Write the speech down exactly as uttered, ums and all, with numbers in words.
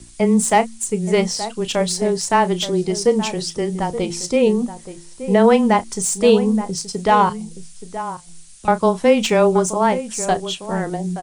Insects exist which are so savagely disinterested that they sting, knowing that to sting is to die. Barkilphedro was like such vermin.